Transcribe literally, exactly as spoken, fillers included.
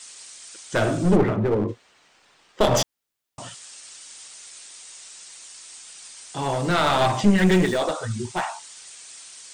在路上就放弃。哦，那今天跟你聊得很愉快。